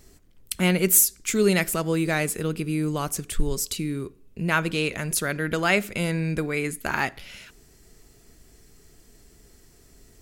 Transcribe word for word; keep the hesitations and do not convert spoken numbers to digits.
And it's truly next level, you guys. It'll give you lots of tools to navigate and surrender to life in the ways that